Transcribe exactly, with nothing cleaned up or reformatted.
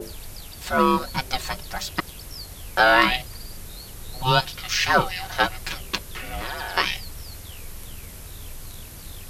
from a different perspective. I want to show you how you can